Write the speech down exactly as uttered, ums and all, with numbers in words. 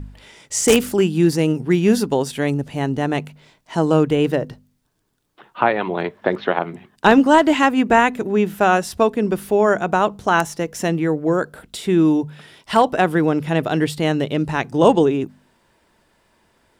safely using reusables during the pandemic. Hello, David. Hi, Emily. Thanks for having me. I'm glad to have you back. We've uh, spoken before about plastics and your work to help everyone kind of understand the impact globally.